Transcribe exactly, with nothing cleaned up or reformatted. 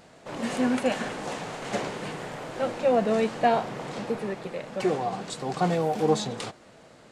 すいません。今日はどういった手続きで？今日はちょっとお金を下ろしに。